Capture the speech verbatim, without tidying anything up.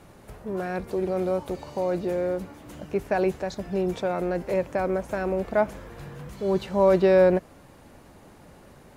mert úgy gondoltuk, hogy a kiszállításnak nincs olyan nagy értelme számunkra, úgyhogy